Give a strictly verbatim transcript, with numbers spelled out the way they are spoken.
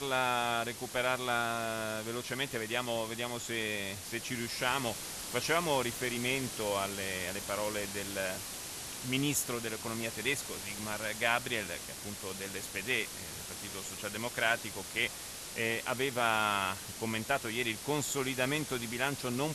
recuperarla, recuperarla velocemente, vediamo, vediamo se, se ci riusciamo. Facevamo riferimento alle, alle parole del ministro dell'economia tedesco, Sigmar Gabriel, che appunto dell'S P D, del Partito Socialdemocratico, che eh, aveva commentato ieri il consolidamento di bilancio non